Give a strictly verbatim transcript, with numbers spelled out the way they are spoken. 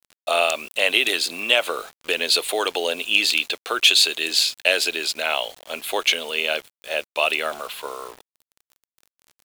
Um, and it has never been as affordable and easy to purchase it as, as it is now. Unfortunately, I've had body armor for